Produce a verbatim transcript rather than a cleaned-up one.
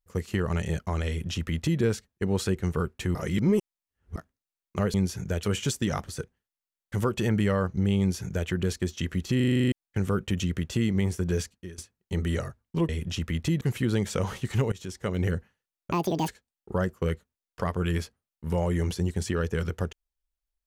click here on a, on a G P T disk, it will say convert to uh, me. All right, means that, so it's just the opposite. Convert to M B R means that your disk is G P T. Convert to G P T means the disk is M B R. A little G P T confusing, so you can always just come in here, uh, to your disk, right click, properties, volumes, and you can see right there the part